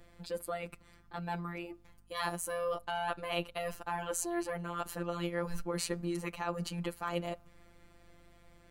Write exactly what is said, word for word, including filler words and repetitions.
just like a memory. Yeah, so uh, Meg, if our listeners are not familiar with worship music, how would you define it?